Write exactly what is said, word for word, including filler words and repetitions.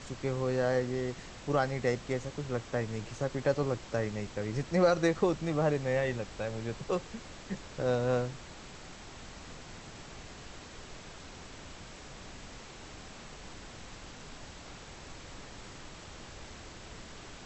चुके हो या ये पुरानी टाइप की, ऐसा कुछ लगता ही नहीं, घिसा पीटा तो लगता ही नहीं कभी, जितनी बार देखो उतनी बार ही नया ही लगता है मुझे तो। अ,